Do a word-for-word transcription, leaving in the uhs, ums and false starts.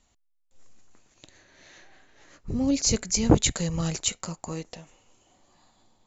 мультик девочка и мальчик какой то